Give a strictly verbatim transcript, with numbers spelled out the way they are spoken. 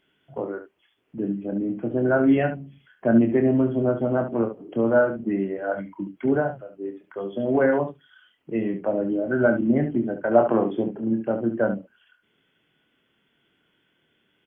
por deslizamientos en la vía. También tenemos una zona productora de avicultura, donde se producen huevos eh, para llevar el alimento y sacar la producción que nos está afectando.